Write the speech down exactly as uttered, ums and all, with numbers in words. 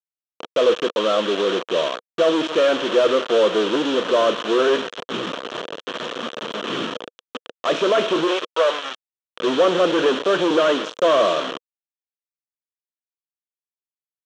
fellowship around the Word of God. Shall we stand together for the reading of God's Word? I should like to read from the one hundred thirty-ninth Psalm.